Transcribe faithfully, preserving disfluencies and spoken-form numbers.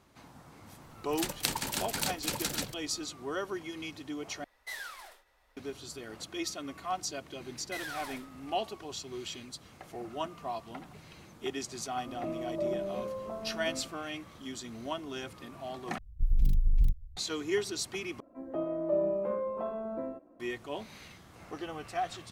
boat, all kinds of different places, wherever you need to do a transfer, this is there. It's based on the concept of, instead of having multiple solutions for one problem, it is designed on the idea of transferring using one lift in all locations. So here's a speedy vehicle. We're going to attach it to